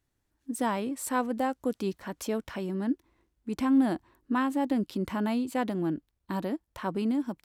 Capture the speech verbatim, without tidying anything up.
जाय सावदा क'टि खाथियाव थायोमोन, बिथांनो मा जादों खिन्थानाय जादोंमोन आरो थाबैनो होबथानाय जादोंमोन।